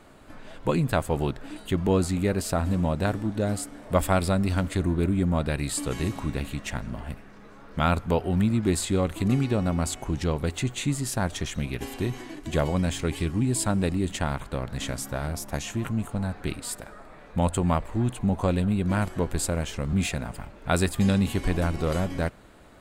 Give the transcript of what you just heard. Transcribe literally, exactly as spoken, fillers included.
با این تفاوت که بازیگر صحنه مادر بوده است و فرزندی هم که روبروی مادر ایستاده کودکی چند ماهه. مرد با امیدی بسیار که نمیدانم از کجا و چه چیزی سرچشمه گرفته، جوانش را که روی صندلی چرخدار نشسته است تشویق می کند بایستد. مات و مبهوت مکالمه مرد با پسرش را می شنوم. از اطمینانی که پدر دارد در